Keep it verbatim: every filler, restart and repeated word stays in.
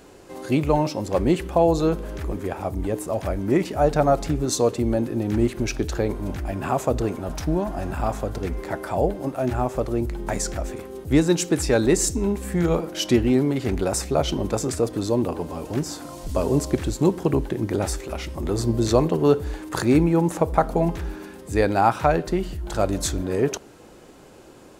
Relaunch unserer Milchpause und wir haben jetzt auch ein milchalternatives Sortiment in den Milchmischgetränken, einen Haferdrink Natur, einen Haferdrink Kakao und einen Haferdrink Eiskaffee. Wir sind Spezialisten für Sterilmilch in Glasflaschen und das ist das Besondere bei uns. Bei uns gibt es nur Produkte in Glasflaschen und das ist eine besondere Premium-Verpackung, sehr nachhaltig, traditionell.